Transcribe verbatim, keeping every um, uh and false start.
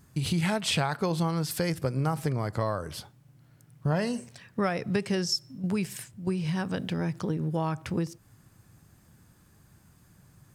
he had shackles on his faith, but nothing like ours. Right? Right, because we've, we haven't directly walked with